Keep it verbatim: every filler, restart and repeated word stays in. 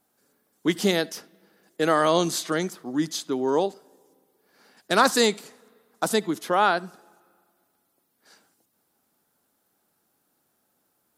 We can't, in our own strength, reach the world. And I think, I think we've tried.